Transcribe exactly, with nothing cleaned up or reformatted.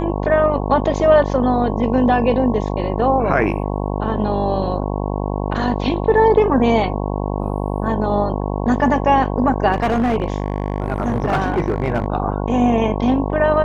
プラン、私はその自分で揚げるんですけれど、はい。あのー、あ、天ぷらでもね、あのー、なかなかうまく揚がらないです。なんか難しいですよね、なんか。えー、天ぷらは